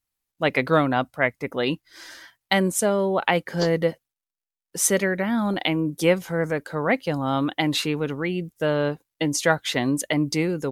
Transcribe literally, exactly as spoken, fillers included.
like a grown-up practically. And so I could sit her down and give her the curriculum, and she would read the instructions and do the